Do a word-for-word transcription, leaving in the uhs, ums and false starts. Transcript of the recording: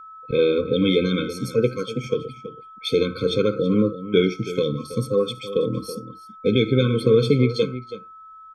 Ee, onu yenemezsin. Sadece kaçmış olur. Bir şeyden kaçarak onunla dövüşmüş de olmazsın, savaşmış da olmazsın. Ve diyor ki ben bu savaşa gireceğim.